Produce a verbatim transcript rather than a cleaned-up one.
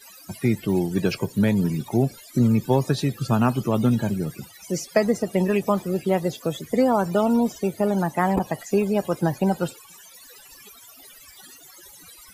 αυτή του βιντεοσκοπημένου υλικού, την υπόθεση του θανάτου του Αντώνη Καριώτη. Στις πέντε Σεπτεμβρίου λοιπόν του δύο χιλιάδες είκοσι τρία ο Αντώνης ήθελε να κάνει ένα ταξίδι από την Αθήνα προς